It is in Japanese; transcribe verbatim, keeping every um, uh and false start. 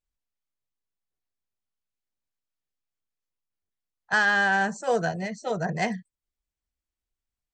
ああ、そうだね、そうだね。